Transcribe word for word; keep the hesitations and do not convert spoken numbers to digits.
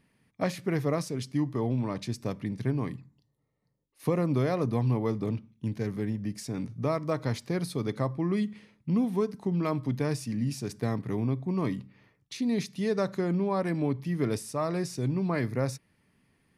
Aș prefera să-l știu pe omul acesta printre noi." "Fără îndoială, doamnă Weldon," interveni Dick Sand, "dar dacă aș șters-o de capul lui, nu văd cum l-am putea sili să stea împreună cu noi. Cine știe dacă nu are motivele sale să nu mai vrea să..."